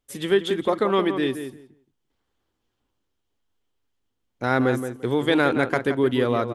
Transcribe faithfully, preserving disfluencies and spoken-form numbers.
Se divertido. Qual que é o nome desse? Ah, mas eu vou ver na, na categoria lá.